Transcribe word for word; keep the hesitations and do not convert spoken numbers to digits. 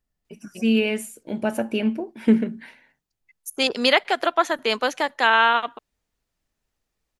Esto sí es un pasatiempo. Sí, mira que otro pasatiempo es que acá